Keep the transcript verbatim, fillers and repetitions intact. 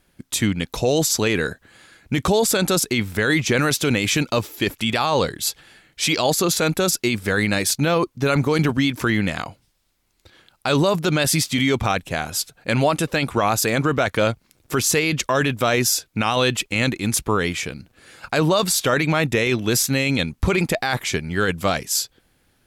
to Nicole Slater. Nicole sent us a very generous donation of fifty dollars. She also sent us a very nice note that I'm going to read for you now. I love the Messy Studio podcast and want to thank Ross and Rebecca for sage art advice, knowledge, and inspiration. I love starting my day listening and putting to action your advice.